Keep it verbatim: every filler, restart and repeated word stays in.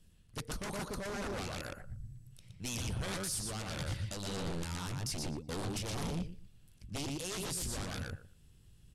The Coca-Cola runner, the Hertz runner, a little nod to O J, the Avis runner,